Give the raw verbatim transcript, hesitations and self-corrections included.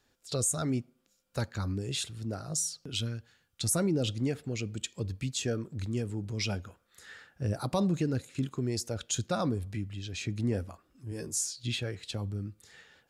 czasami taka myśl w nas, że czasami nasz gniew może być odbiciem gniewu Bożego. A Pan Bóg jednak w kilku miejscach czytamy w Biblii, że się gniewa. Więc dzisiaj chciałbym